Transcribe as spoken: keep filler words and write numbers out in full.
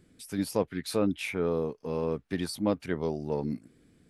Станислав Александрович пересматривал